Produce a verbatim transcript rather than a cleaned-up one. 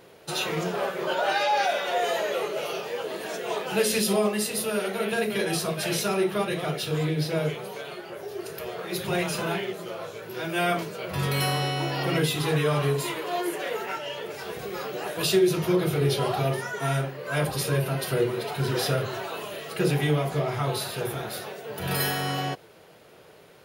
This is one, this is, uh, I'm going to dedicate this song to Sally Craddock actually, who's, uh, who's playing tonight. And um, I don't know if she's in the audience. But she was a plugger for this record. Um, I have to say thanks very much because it's, uh, it's because of you I've got a house, so thanks.